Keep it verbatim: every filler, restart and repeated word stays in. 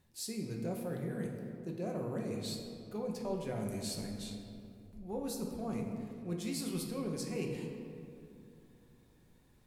See, the deaf are hearing, the dead are raised. Go and tell John these things. What was the point? What Jesus was doing was, hey,